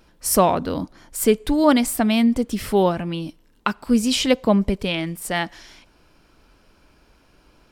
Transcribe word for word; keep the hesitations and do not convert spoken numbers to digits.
sodo, se tu onestamente ti formi, acquisisci le competenze